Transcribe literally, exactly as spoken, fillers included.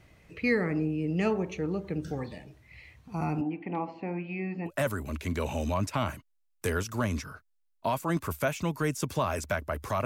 appear on you, you know what you're looking for then. Um, you can also use... An- Everyone can go home on time. There's Grainger, offering professional-grade supplies backed by product